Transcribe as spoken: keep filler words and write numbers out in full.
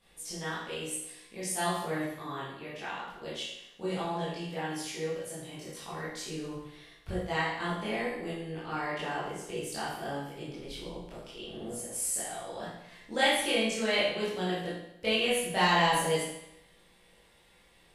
to not base your self-worth on your job, which we all know deep down is true, but sometimes it's hard to put that out there when our job is based off of individual bookings. So let's get into it with one of the biggest badasses